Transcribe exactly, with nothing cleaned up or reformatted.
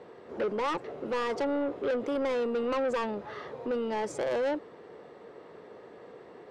đền đáp. Và trong lần thi này mình mong rằng mình sẽ